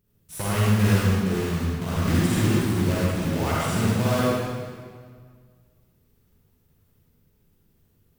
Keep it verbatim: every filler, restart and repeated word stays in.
Find them on YouTube if you'd like to watch them live.